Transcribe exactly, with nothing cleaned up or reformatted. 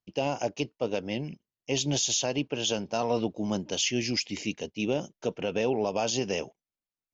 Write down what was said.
Per tramitar aquest pagament és necessari presentar la documentació justificativa que preveu la base deu.